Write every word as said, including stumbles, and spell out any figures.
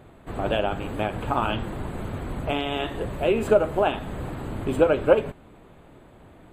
By that I mean mankind. And he's got a plan. He's got a great